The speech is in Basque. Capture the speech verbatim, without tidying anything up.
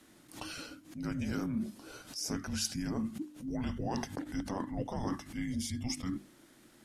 Gainean, sakristia, bulegoak eta lokalak egin zituzten.